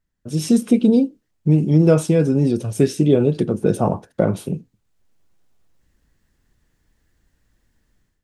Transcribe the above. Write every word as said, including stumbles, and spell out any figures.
実質的にみ、みんなスムーズにじゅう達成してるよねってことでさん枠使いますね。